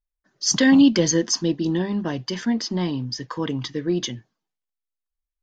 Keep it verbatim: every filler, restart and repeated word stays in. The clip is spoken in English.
Stony deserts may be known by different names according to the region.